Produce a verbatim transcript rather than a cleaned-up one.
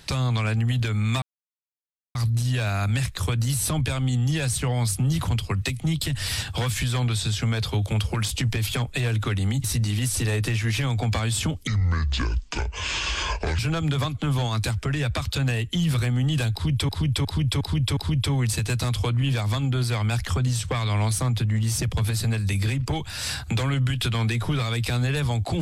Dans la nuit de mardi à mercredi, sans permis ni assurance ni contrôle technique, refusant de se soumettre au contrôle stupéfiant et alcoolémie. Récidiviste, il a été jugé en comparution immédiate. Un jeune homme de vingt-neuf ans interpellé à Parthenay, ivre et muni d'un couteau, couteau, couteau, couteau, couteau. Il s'était introduit vers vingt-deux heures mercredi soir dans l'enceinte du lycée professionnel des Grippots dans le but d'en découdre avec un élève en con.